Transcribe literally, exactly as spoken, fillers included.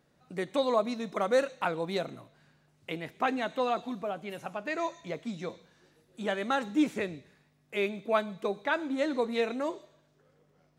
de todo lo habido y por haber al gobierno. En España toda la culpa la tiene Zapatero y aquí yo. Y además dicen, en cuanto cambie el gobierno,